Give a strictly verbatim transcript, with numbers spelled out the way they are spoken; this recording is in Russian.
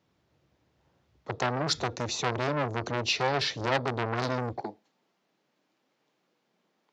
Потому что ты все время выключаешь ягоду малинку.